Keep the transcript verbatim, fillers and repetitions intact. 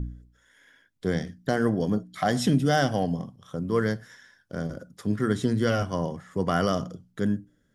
对，但是我们谈兴趣爱好嘛，很多人呃从事的兴趣爱好，说白了跟